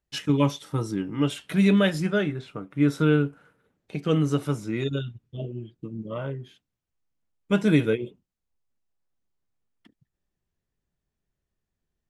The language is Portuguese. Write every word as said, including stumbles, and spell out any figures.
que eu gosto de fazer, mas queria mais ideias, pá. Queria saber o que é que tu andas a fazer, e tudo mais. Para ter ideias.